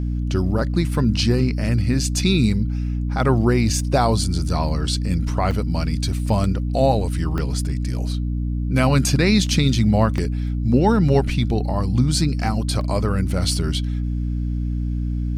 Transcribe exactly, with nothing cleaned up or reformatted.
directly from Jay and his team how to raise thousands of dollars in private money to fund all of your real estate deals. Now, in today's changing market, more and more people are losing out to other investors